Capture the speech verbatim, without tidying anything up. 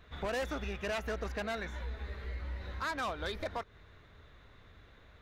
Por eso que creaste otros canales. Ah, no, lo hice por...